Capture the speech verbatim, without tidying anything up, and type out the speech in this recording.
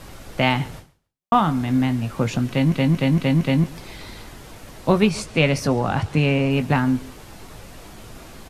Det är med människor som den, den, den, den, den. Och visst är det så att det ibland